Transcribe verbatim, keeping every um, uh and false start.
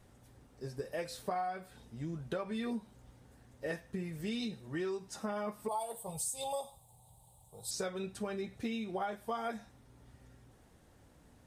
is the X five U W F P V real-time flyer from SEMA with seven twenty p Wi-Fi.